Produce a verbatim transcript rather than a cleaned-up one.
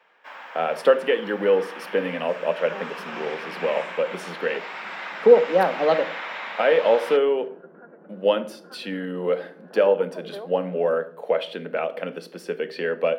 uh, start to get your wheels spinning, and I'll I'll try to think of some rules as well. But this is great. Cool. Yeah, I love it. I also want to delve into just one more question about kind of the specifics here, but